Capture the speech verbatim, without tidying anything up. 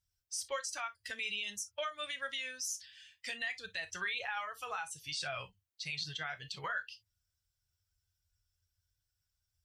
sports talk, comedians, or movie reviews. Connect with that three-hour philosophy show. Change the drive into work.